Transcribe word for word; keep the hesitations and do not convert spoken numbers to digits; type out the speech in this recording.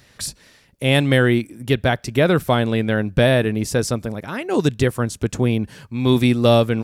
and Mary get back together finally, and they're in bed, and he says something like, I know the difference between movie love and